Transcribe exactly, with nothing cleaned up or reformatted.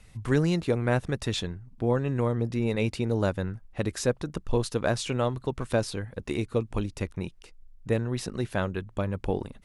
brilliant young mathematician, born in Normandy in eighteen eleven, had accepted the post of astronomical professor at the École Polytechnique, then recently founded by Napoleon.